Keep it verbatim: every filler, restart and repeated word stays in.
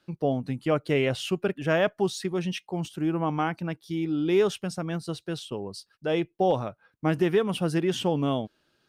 um ponto em que, ok, é super, já é possível a gente construir uma máquina que lê os pensamentos das pessoas. Daí, porra, mas devemos fazer isso ou não?